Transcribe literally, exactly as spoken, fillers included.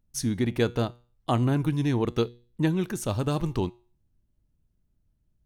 സ്വീകരിക്കാത്ത അണ്ണാൻ കുഞ്ഞിനെ ഓർത്ത് ഞങ്ങൾക്ക് സഹതാപം തോന്നി.